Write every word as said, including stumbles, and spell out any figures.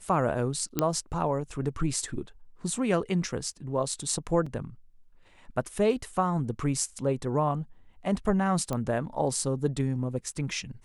pharaohs lost power through the priesthood, whose real interest it was to support them. But fate found the priests later on and pronounced on them also the doom of extinction.